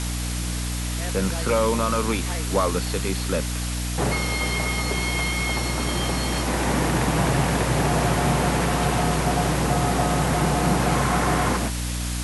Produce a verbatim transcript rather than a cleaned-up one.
then thrown on a reef while the city slept.